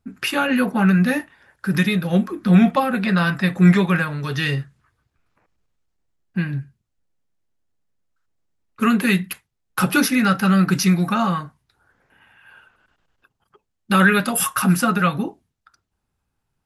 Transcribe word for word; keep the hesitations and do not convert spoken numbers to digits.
피하려고 하는데 그들이 너무, 너무 빠르게 나한테 공격을 해온 거지. 음. 그런데 갑작스레 나타난 그 친구가 나를 갖다 확 감싸더라고.